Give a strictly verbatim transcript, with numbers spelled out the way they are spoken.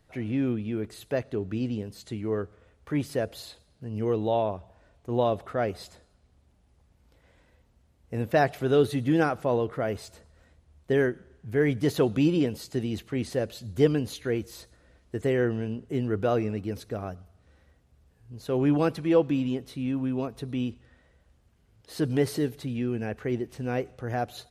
After you, you expect obedience to your precepts and your law, the law of Christ. And in fact, for those who do not follow Christ, their very disobedience to these precepts demonstrates that they are in, in rebellion against God. And so we want to be obedient to you. We want to be submissive to you. And I pray that tonight, perhaps